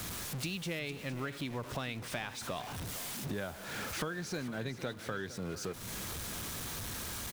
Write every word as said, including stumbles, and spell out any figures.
D J and Ricky were playing fast golf. Yeah. Ferguson, I think Doug Ferguson is a